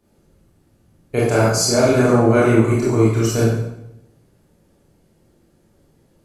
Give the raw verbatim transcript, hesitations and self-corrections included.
Eta zehar lerro ugari ukituko dituzte?